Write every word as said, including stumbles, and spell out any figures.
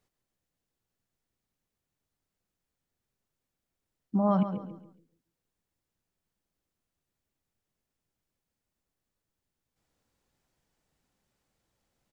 Morre.